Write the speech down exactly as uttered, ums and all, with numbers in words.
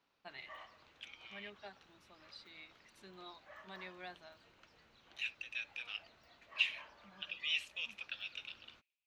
だね。マリオカートもそうだし、普通のマリオブラザーズ。やってたやってた。あと Wii スポーツとかもやってた。